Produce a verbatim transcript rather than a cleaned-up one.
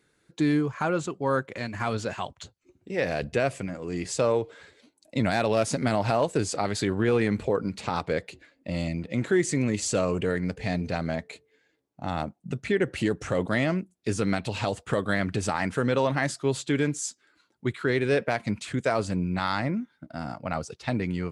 do? How does it work? And how has it helped? Yeah, definitely. So, you know, adolescent mental health is obviously a really important topic, and increasingly so during the pandemic. Uh, the peer-to-peer program is a mental health program designed for middle and high school students. We created it back in two thousand nine uh, when I was attending U of